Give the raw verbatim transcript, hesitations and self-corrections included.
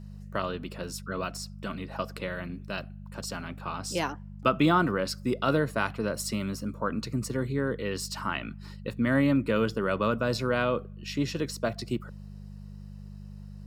probably because robots don't need healthcare and that cuts down on costs. Yeah. But beyond risk, the other factor that seems important to consider here is time. If Miriam goes the robo-advisor route, she should expect to keep her